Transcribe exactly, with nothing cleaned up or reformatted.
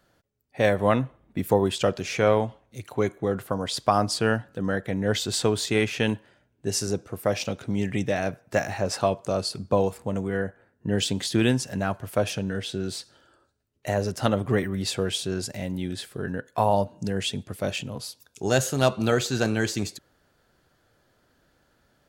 Hey everyone, before we start the show, a quick word from our sponsor, the American Nurse Association. This is a professional community that have, that has helped us both when we were nursing students and now professional nurses. It has a ton of great resources and use for ner- all nursing professionals. Listen up, nurses and nursing students.